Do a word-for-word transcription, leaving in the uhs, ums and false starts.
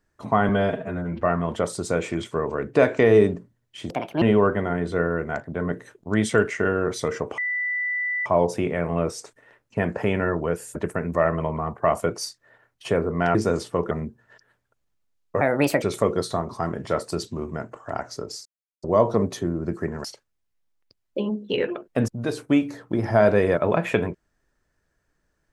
climate and environmental justice issues for over a decade. She's been a community organizer, an academic researcher, a social policy analyst, campaigner with different environmental nonprofits. She has a master's that's focused on, or research is focused on climate justice movement praxis. Welcome to the Green Interest. Thank you. And this week we had an election in